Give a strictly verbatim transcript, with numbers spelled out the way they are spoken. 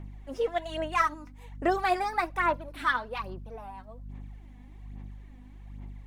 ที่วันนี้หรือยังรู้ไหมเรื่องนั้นกลายเป็นข่าวใหญ่ไปแล้ว